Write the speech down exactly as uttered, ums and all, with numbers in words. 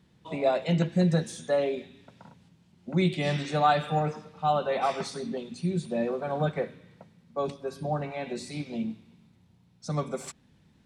The uh, Independence Day weekend, the July fourth holiday obviously being Tuesday, we're going to look at both this morning and this evening some of the